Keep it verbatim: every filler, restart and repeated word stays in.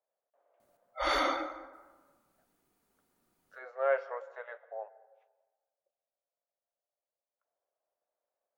Ты знаешь Ростелеком.